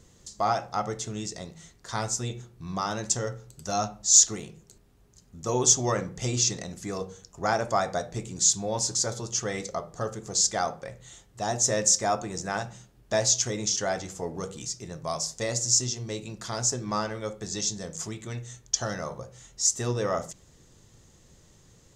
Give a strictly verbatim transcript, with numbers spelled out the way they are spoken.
spot opportunities and constantly monitor the screen. Those who are impatient and feel gratified by picking small successful trades are perfect for scalping. That said, scalping is not best trading strategy for rookies. It involves fast decision making, constant monitoring of positions, and frequent turnover. Still, there are